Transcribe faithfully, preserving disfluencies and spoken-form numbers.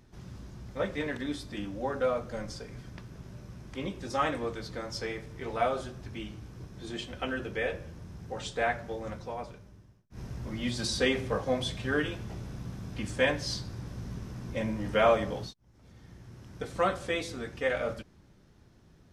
I'd like to introduce the War Dog gun safe. The unique design about this gun safe, it allows it to be positioned under the bed or stackable in a closet. We use this safe for home security, defense, and your valuables. The front face of the, of the